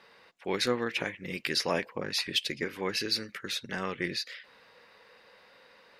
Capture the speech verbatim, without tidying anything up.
Voice-over technique is likewise used to give voices and personalities